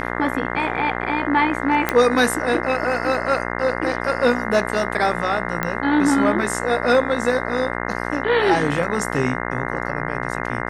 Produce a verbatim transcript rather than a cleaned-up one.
Como assim? É, é, é mais, mais... Ué, mas... Uh, uh, uh, uh, uh, uh, uh, daquela travada, né? Uhum. Assim, ué, mas... Uh, uh, mas é... Uh. Ah, eu já gostei. Eu vou colocar na minha lista aqui.